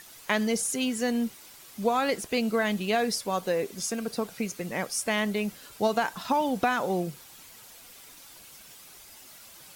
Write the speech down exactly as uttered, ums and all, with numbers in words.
And this season, while it's been grandiose, while the, the cinematography's been outstanding, while that whole battle